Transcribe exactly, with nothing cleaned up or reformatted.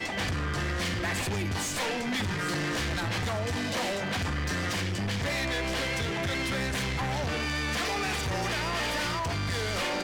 that sweet soul music, and I'm gone, gone. Baby, put the good dress on. Come on, let's go downtown, girl.